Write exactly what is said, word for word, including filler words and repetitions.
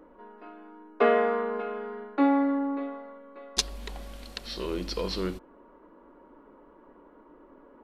So it's also